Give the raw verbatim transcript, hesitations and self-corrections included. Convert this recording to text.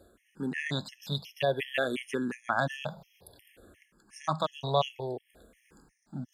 من آية في كتاب الله جل وعلا. أعطى الله